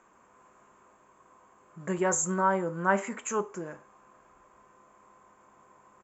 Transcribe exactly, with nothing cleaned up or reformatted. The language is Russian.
да я знаю нафиг че ты